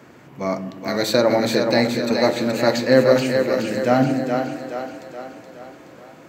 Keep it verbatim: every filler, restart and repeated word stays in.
But like I said, I want to say thank you to Left in Effects Airbrush for what you've done.